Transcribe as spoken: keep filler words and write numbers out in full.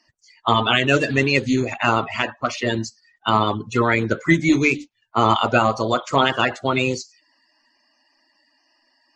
Um, and I know that many of you um, had questions um, during the preview week uh, about electronic I twenties.